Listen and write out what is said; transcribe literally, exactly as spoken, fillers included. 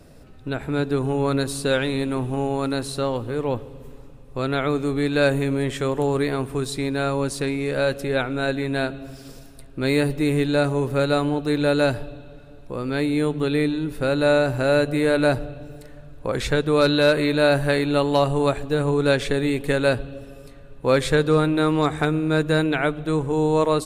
نحمده ونستعينه ونستغفره ونعوذ بالله من شرور أنفسنا وسيئات أعمالنا. من يهده الله فلا مضل له ومن يضلل فلا هادي له، وأشهد أن لا إله إلا الله وحده لا شريك له، وأشهد أن محمدًا عبده ورسوله